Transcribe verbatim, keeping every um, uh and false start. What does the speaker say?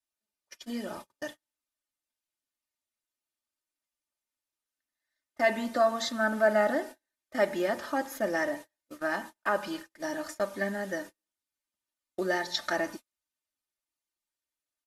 kuchliroqdir. Tabiiy tovush manbalari tabiat hodisalari va obyektlari hisoblanadi. Ular chiqaradigan